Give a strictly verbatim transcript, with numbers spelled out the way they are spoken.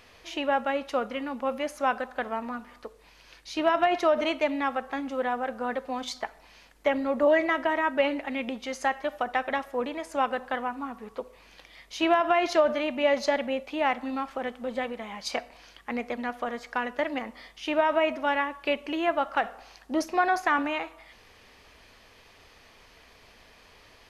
શિવાભાઈ ચૌધરીનું ભવ્ય સ્વાગત કરવામાં આવ્યું હતું. શિવાભાઈ ચૌધરી તેમના વતન જોરાવર ગઢ પહોંચતા તેમનું ઢોલ નગારા બેન્ડ અને ડીજે સાથે ફટાકડા ફોડીને સ્વાગત કરવામાં આવ્યું હતું. શિવાભાઈ ચૌધરી બે હજાર બે થી આર્મીમાં ફરજ બજાવી રહ્યા છે અને તેમના ફરજ કાળ દરમિયાન શિવાભાઈ દ્વારા કેટલીય વખત દુશ્મનો સામે